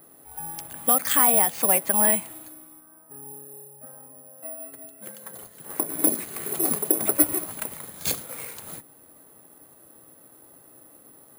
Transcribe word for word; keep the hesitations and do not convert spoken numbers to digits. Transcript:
รถใครอ่ะสวยจังเลย